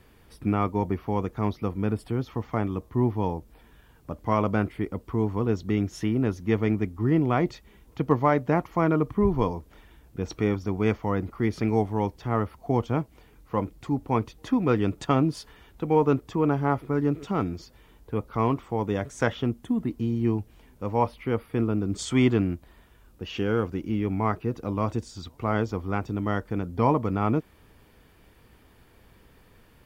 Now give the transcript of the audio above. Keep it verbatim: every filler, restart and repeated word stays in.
It now go before the Council of Ministers for final approval. But parliamentary approval is being seen as giving the green light to provide that final approval. This paves the way for increasing overall tariff quota from two point two million tons to more than two point five million tons to account for the accession to the E U of Austria, Finland and Sweden. The share of the E U market allotted to suppliers of Latin American dollar bananas